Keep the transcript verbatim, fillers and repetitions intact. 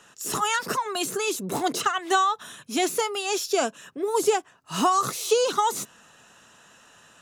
Co jako myslíš, Bončando, že se mi ještě může horšího